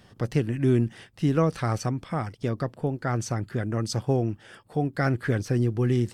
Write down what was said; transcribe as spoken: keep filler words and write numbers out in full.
ประเทศอื่นๆที่รอท่าสัมภาษณ์เกี่ยวกับโครงการสร้างเขื่อนดอนสะโฮงโครงการเขื่อนไซยบุรี